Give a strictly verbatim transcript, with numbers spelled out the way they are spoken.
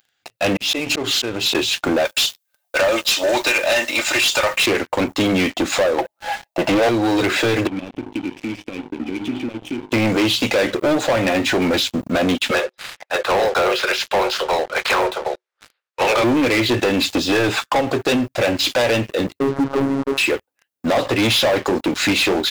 and essential services collapsed. Roads, water and infrastructure continue to fail. The D A will refer the matter to the Free State Legislature to investigate all financial mismanagement and hold those responsible accountable. Mangaung residents deserve competent, transparent and leadership, not recycled officials